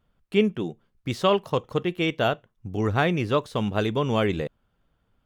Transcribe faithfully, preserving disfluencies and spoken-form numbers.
কিন্তু পিছল খটখটীকেইটাত বুঢ়াই নিজক চম্ভালিব নোৱাৰিলে